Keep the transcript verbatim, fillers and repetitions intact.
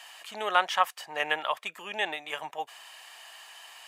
Kinolandschaft nennen auch die Grünen in ihrem Programm.